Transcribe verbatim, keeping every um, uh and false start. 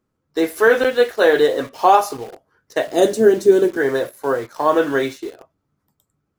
They further declared it impossible to enter into an agreement for a common ratio.